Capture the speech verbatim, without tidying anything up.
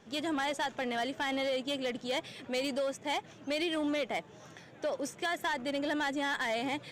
ये जो हमारे साथ पढ़ने वाली फाइनल ईयर की एक लड़की है, मेरी दोस्त है, मेरी रूममेट है, तो उसका साथ देने के लिए हम आज यहाँ आए हैं।